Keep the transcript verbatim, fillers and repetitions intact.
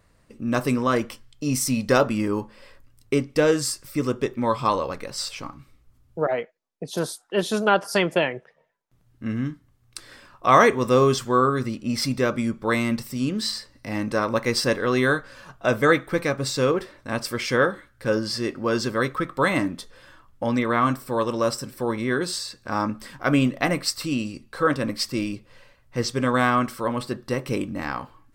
nothing like E C W, it does feel a bit more hollow, I guess, Sean. Right. It's just it's just not the same thing. Mm-hmm. All right. Well, those were the E C W brand themes. And uh, like I said earlier, a very quick episode, that's for sure, because it was a very quick brand. Only around for a little less than four years. Um, I mean, N X T, current N X T, has been around for almost a decade now.